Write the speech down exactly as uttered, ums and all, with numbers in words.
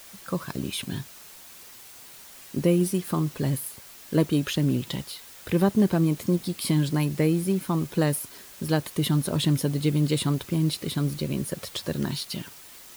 Kochaliśmy. Daisy von Pless. Lepiej przemilczeć. Prywatne pamiętniki księżnej Daisy von Pless z lat tysiąc osiemset dziewięćdziesiąt pięć do tysiąc dziewięćset czternaście.